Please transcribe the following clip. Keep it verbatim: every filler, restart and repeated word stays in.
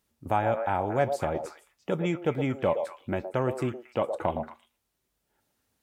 via our website w w w dot medthority dot com.